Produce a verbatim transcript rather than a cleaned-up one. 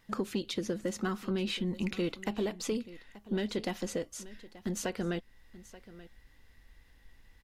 Clinical features of this malformation include epilepsy, motor deficits, and psychomotor.